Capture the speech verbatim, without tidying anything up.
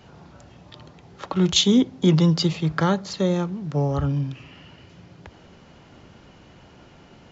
включи идентификация борн